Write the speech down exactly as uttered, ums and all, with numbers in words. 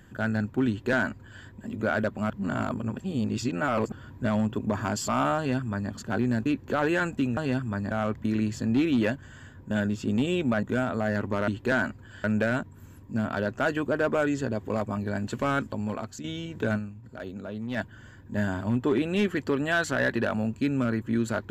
kan dan pulihkan. Nah, juga ada pengaruh nah ini di sinyal. Nah, untuk bahasa ya banyak sekali, nanti kalian tinggal ya banyak pilih sendiri ya. Nah, di sini banyak layar barang Anda. Nah, ada tajuk, ada baris, ada pola panggilan cepat, tombol aksi dan lain-lainnya. Nah, untuk ini fiturnya saya tidak mungkin mereview satu